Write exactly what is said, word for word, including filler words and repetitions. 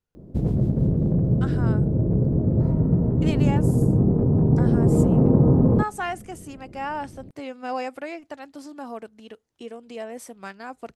Ajá. Y dirías, ajá, sí. No, sabes que sí, me queda bastante bien. Me voy a proyectar entonces mejor ir, ir un día de semana